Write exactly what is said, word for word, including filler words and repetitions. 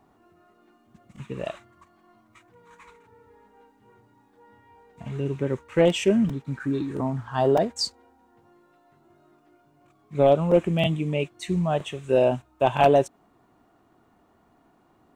Look at that. A little bit of pressure, and you can create your own highlights. Though I don't recommend you make too much of the, the highlights.